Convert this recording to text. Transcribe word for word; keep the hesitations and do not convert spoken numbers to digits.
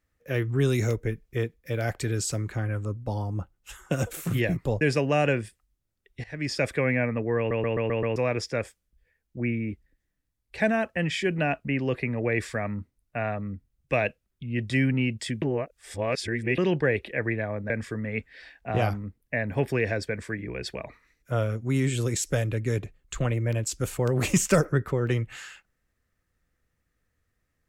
I really hope it, it, it acted as some kind of a bomb for yeah, people. There's a lot of heavy stuff going on in the world. There's a lot of stuff we cannot and should not be looking away from. Um, but you do need to foster a little break every now and then for me. Um, yeah. And hopefully it has been for you as well. Uh, we usually spend a good twenty minutes before we start recording